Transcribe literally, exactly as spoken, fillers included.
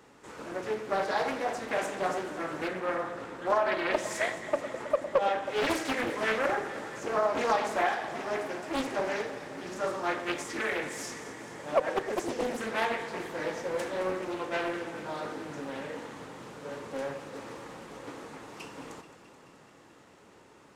But I think that's because he doesn't remember what it is. But it is chicken flavor, so he likes that. He likes the taste of it, he just doesn't like the experience. Uh, it's enzymatic toothpaste, so it may work a little better than non-enzymatic. But, uh,